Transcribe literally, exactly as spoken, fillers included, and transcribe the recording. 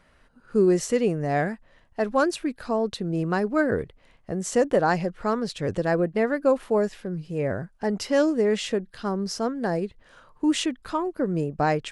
who is sitting there, at once recalled to me my word, and said that I had promised her that I would never go forth from here until there should come some knight who should conquer me by